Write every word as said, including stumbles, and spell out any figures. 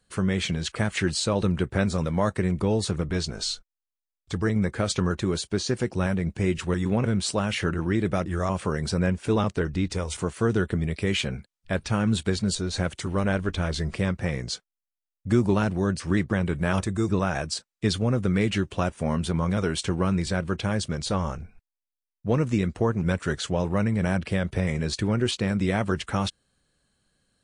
Information is captured seldom depends on the marketing goals of a business. To bring the customer to a specific landing page where you want him slash her to read about your offerings and then fill out their details for further communication, at times businesses have to run advertising campaigns. Google AdWords, rebranded now to Google Ads, is one of the major platforms among others to run these advertisements on. One of the important metrics while running an ad campaign is to understand the average cost